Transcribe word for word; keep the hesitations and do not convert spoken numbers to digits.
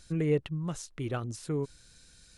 It must be done soon.